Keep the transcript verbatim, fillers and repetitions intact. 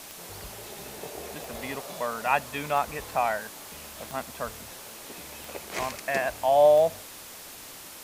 Just a beautiful bird. I do not get tired of hunting turkeys. Not at all.